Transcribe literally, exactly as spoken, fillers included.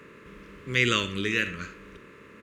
ไม่ลองเลื่อนวะ